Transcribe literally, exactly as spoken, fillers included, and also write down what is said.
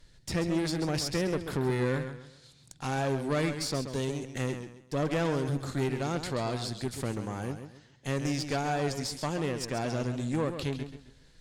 ten years into my stand-up career, I write something, and Doug Ellen, who created Entourage, is a good friend of mine, and these guys, these finance guys out of New York came to